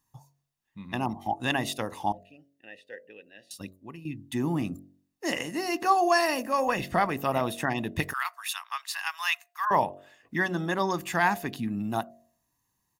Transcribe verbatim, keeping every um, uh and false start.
Mm-hmm. And I'm then I start honking and I start doing this. Like, what are you doing? Hey, hey, go away, go away. She probably thought I was trying to pick her up or something. I'm, I'm like, girl, you're in the middle of traffic, you nut.